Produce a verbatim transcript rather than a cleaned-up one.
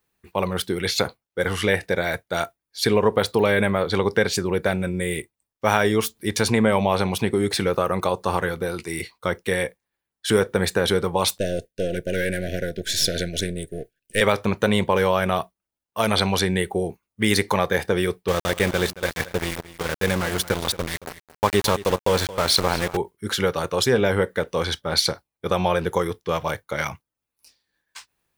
valmennustyylissä versus Lehterä, että silloin rupesi tulee enemmän, silloin kun Tertsi tuli tänne, niin vähän just itse asiassa nimenomaan semmoista niin yksilötaidon kautta harjoiteltiin kaikkea syöttämistä ja syötön vastaanottoa oli paljon enemmän harjoituksissa ja semmoisia niin kuin, ei välttämättä niin paljon aina, aina semmoisia niin kuin viisikkona tehtäviä juttuja tai kentällistä tehtäviä juttuja, että enemmän just sellaista niin kuin, pakit saattoi olla toisessa päässä vähän niin kuin yksilötaitoa siellä ja hyökkää toisessa päässä jotain maalintekojuttuja vaikka ja